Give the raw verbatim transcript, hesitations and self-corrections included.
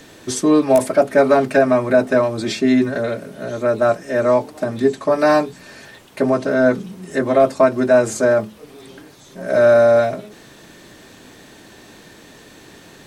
اصول موافقت کردند که ماموریت آموزشی را در عراق تمدید کنند که عبارت خواهد بود از